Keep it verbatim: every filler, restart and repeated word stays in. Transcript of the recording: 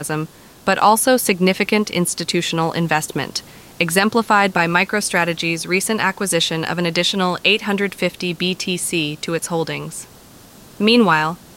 but also significant institutional investment, exemplified by MicroStrategy's recent acquisition of an additional eight hundred fifty B T C to its holdings. Meanwhile,